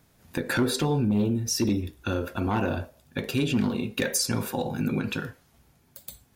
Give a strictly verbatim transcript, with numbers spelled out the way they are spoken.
The coastal Maine city of Amata occasionally gets snowfall in the winter.